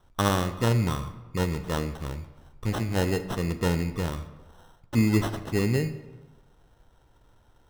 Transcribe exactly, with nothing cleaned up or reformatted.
Ah, Grandma, murmured Valentine, pressing her lips on the burning grass. Do you wish to kill me?